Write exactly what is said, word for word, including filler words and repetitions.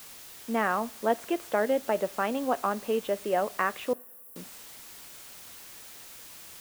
Now, let's get started by defining what on-page S E O actually means.